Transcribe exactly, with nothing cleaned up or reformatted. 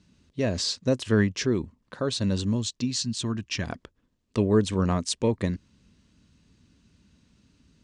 Yes, that's very true. Carson is a most decent sort of chap. The words were not spoken,